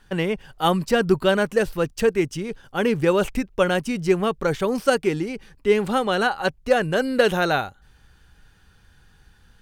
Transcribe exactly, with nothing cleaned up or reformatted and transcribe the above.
ने आमच्या दुकानातल्या स्वच्छतेची आणि व्यवस्थितपणाची जेव्हा प्रशंसा केली तेव्हा मला अत्यानंद झाला.